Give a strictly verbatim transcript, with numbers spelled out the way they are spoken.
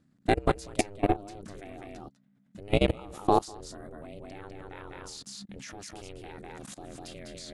Then once again loyalty prevailed. The name of Falsenberg weighed down their balance, and trust came back with a flood of tears.